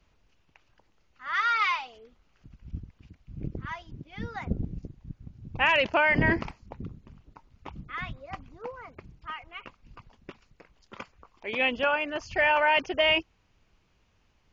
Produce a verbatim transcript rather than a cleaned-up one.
Hi. How you doing? Howdy, partner. How you doing, partner? Are you enjoying this trail ride today?